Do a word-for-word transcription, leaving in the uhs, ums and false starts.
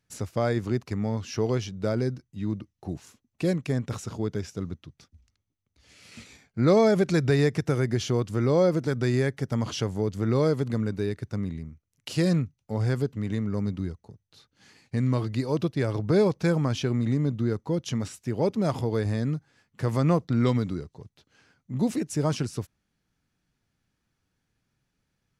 שפה העברית כמו שורש ד' י' ק'. כן, כן, תחסכו את ההסתלבטות. לא אוהבת לדייק את הרגשות, ולא אוהבת לדייק את המחשבות, ולא אוהבת גם לדייק את המילים. כן, אוהבת מילים לא מדויקות. הן מרגיעות אותי הרבה יותר מאשר מילים מדויקות שמסתירות מאחוריהן כוונות לא מדויקות. גוף יצירה של סופר